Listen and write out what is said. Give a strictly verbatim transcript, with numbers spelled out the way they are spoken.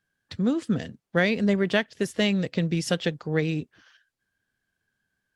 movement, right? And they reject this thing that can be such a great